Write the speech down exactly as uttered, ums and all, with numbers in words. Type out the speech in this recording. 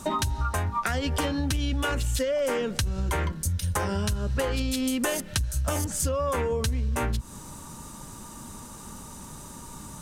I can be myself again. Ah, baby, I'm sorry.